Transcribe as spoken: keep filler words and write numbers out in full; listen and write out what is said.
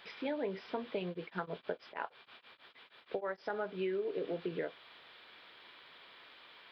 feeling something become eclipsed out. For some of you, it will be your